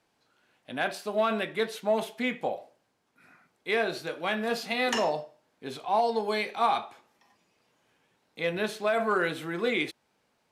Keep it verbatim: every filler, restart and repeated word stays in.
and that's the one that gets most people, is that when this handle is all the way up and this lever is released,